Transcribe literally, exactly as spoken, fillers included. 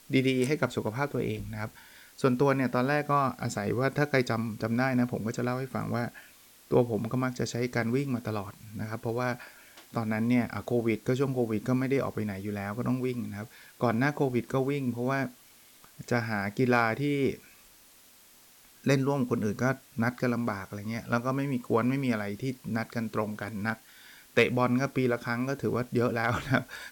ดีๆให้กับสุขภาพตัวเองนะครับส่วนตัวเนี่ยตอนแรกก็อาศัยว่าถ้าใครจำจำได้นะผมก็จะเล่าให้ฟังว่าตัวผมก็มักจะใช้การวิ่งมาตลอดนะครับเพราะว่าตอนนั้นเนี่ยโควิดก็ช่วงโควิดก็ไม่ได้ออกไปไหนอยู่แล้วก็ต้องวิ่งนะครับก่อนหน้าโควิดก็วิ่งเพราะว่าจะหากีฬาที่เล่นร่วมคนอื่นก็นัดกันลำบากอะไรเงี้ยแล้วก็ไม่มีกวนไม่มีอะไรที่นัดกันตรงกันนัดเตะบอลก็ปีละครั้งก็ถือว่าเยอะแล้วนะ